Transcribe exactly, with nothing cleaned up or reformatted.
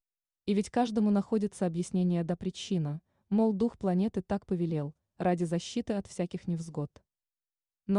И ведь каждому находится объяснение да причина, мол, дух планеты так повелел, ради защиты от всяких невзгод.